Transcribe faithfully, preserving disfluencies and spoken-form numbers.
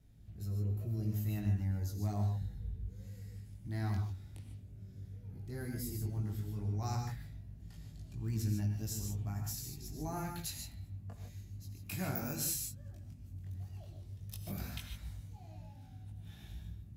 There's a little cooling fan in there as well. Now, right there you see the wonderful little lock. The reason that this little box stays locked is because uh,